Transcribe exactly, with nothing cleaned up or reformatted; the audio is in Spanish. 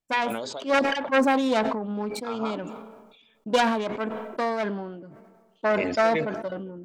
¿Sabes Bueno, esa qué otra cosa haría con mucho Ajá. dinero? Viajaría por todo el mundo, por ¿En todo, serio? por todo el mundo.